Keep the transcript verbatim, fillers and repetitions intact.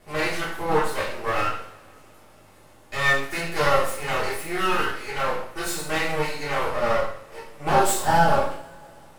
major chords that you run. And think of, you know, if you're, you know, this is mainly, you know, uh, most all